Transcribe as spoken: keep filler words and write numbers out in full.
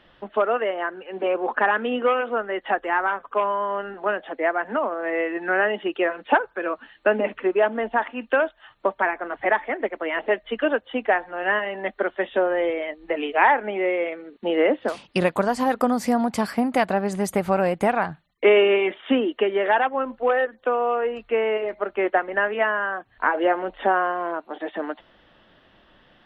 un foro de, de buscar amigos donde chateabas con, bueno, chateabas no, eh, no era ni siquiera un chat, pero donde escribías mensajitos pues para conocer a gente, que podían ser chicos o chicas, no era en el proceso de, de ligar ni de ni de eso. ¿Y recuerdas haber conocido a mucha gente a través de este foro de Terra? Eh, sí, que llegara a buen puerto y que, porque también había había mucha, pues eso, mucha